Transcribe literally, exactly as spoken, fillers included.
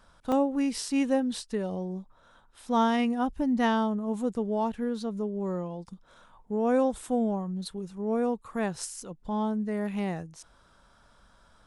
Oh, we see them still, flying up and down over the waters of the world, royal forms with royal crests upon their heads.